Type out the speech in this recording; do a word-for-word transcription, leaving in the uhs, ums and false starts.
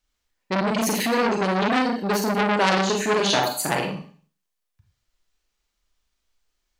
Wenn wir diese Führung übernehmen, müssen wir moralische Führerschaft zeigen.